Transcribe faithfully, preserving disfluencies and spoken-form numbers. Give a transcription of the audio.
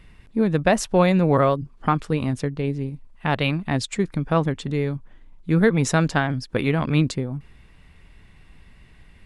"You are the best boy in the world," promptly answered Daisy, adding, as truth compelled her to do, "You hurt me sometimes, but you don't mean to."